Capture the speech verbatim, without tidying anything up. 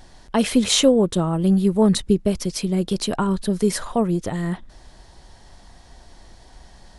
I feel sure, darling, you won't be better till I get you out of this horrid air.